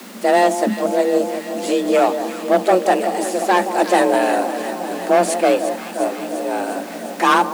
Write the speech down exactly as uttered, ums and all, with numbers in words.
Teraz podle ní řídilo. Potom ten, ten polský káp